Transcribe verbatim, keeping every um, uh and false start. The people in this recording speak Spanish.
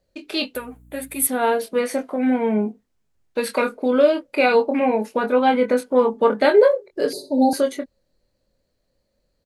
chiquito, pues quizás voy a hacer como, pues calculo que hago como cuatro galletas por, por tanda, pues unas ocho.